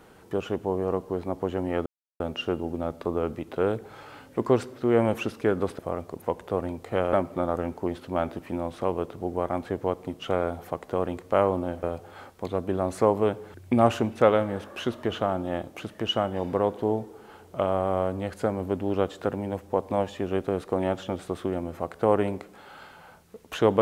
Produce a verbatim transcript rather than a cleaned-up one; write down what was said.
W pierwszej połowie roku jest na poziomie jeden przecinek trzy dług netto do EBITDA. Wykorzystujemy wszystkie dostępne factoring, dostępne na rynku instrumenty finansowe typu gwarancje płatnicze, factoring pełny, pozabilansowy. Naszym celem jest przyspieszanie, przyspieszanie obrotu. Nie chcemy wydłużać terminów płatności. Jeżeli to jest konieczne, stosujemy factoring. Przy